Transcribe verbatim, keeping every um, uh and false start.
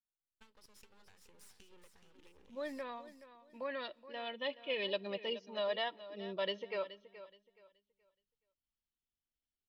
Una cosa así como tan sensible, tan horrible. Bueno, bueno, la verdad es que lo que me está diciendo ahora mm, parece que